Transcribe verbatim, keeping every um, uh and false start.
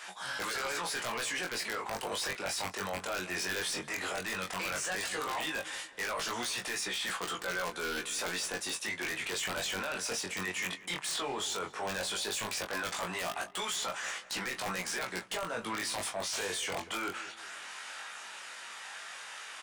Mais vous avez raison, c'est un vrai sujet parce que quand on sait que la santé mentale des élèves s'est dégradée, notamment à la crise du Covid, et alors je vous citais ces chiffres tout à l'heure du service statistique de l'éducation nationale, ça c'est une étude Ipsos pour une association qui s'appelle Notre Avenir à tous, qui met en exergue qu'un adolescent français sur deux